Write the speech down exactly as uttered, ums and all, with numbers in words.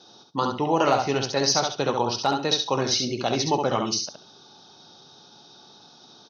mantuvo relaciones tensas pero constantes con el sindicalismo peronista.